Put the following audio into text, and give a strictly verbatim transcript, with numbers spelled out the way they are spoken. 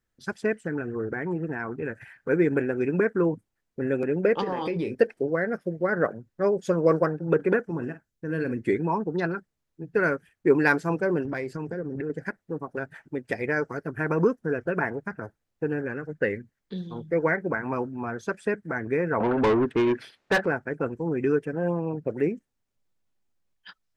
sắp xếp xem là người bán như thế nào, chứ là bởi vì mình là người đứng bếp luôn, mình là người đứng bếp, với lại cái diện tích của quán nó không quá rộng, nó xoay quanh quanh bên cái bếp của mình á, cho nên là mình chuyển món cũng nhanh lắm. Tức là ví dụ làm xong cái mình bày xong cái là mình đưa cho khách, hoặc là mình chạy ra khoảng tầm hai ba bước thôi là tới bàn của khách rồi, cho nên là nó cũng tiện. Ừ. Còn cái quán của bạn mà mà sắp xếp bàn ghế rộng bự thì chắc là phải cần có người đưa cho nó hợp lý.